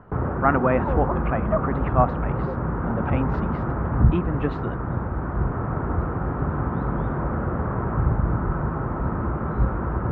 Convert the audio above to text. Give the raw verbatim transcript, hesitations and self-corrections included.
ran away and swapped the plane at a pretty fast pace, and the pain ceased, even just then.